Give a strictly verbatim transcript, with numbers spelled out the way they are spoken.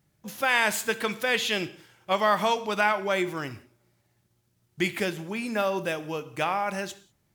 fast the confession of our hope without wavering, because we know that what God has